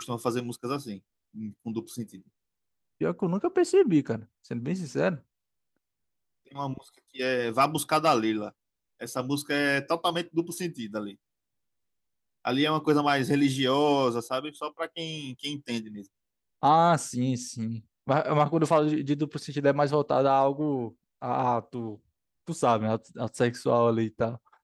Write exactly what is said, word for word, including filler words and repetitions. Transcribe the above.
costuma fazer músicas assim, com duplo sentido. Pior que eu nunca percebi, cara. Sendo bem sincero. Tem uma música que é Vá Buscar Dalila. Essa música é totalmente duplo sentido ali. Ali é uma coisa mais religiosa, sabe? Só pra quem, quem entende mesmo. Ah, sim, sim. Mas, mas quando eu falo de, de duplo sentido, é mais voltado a algo... A, a tu, tu sabe, né? Auto sexual ali e tal.